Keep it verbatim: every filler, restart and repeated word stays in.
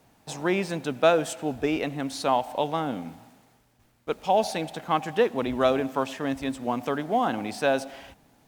His reason to boast will be in himself alone. But Paul seems to contradict what he wrote in First Corinthians one thirty-one when he says,